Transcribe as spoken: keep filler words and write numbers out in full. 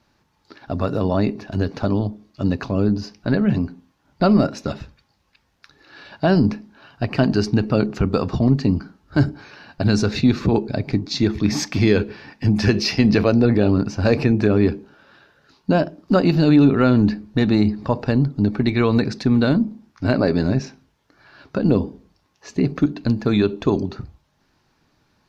about the light and the tunnel and the clouds and everything. None of that stuff. And I can't just nip out for a bit of haunting. And there's a few folk I could cheerfully scare into a change of undergarments, I can tell you. Now, not even a wee look around, maybe pop in when the pretty girl next to him down. That might be nice. But no, stay put until you're told.